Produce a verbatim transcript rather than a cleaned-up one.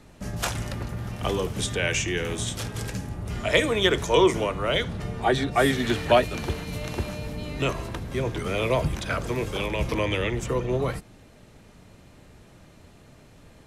I love pistachios. I hate when you get a closed one, right? I, I usually just bite them. No, you don't do that at all. You tap them. If they don't open on their own, you throw them away.